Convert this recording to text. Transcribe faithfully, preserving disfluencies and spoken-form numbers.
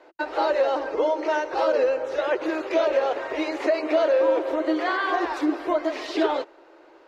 어려 몸만 어려 절뚝거려 인생 걸어 For the light, for the show.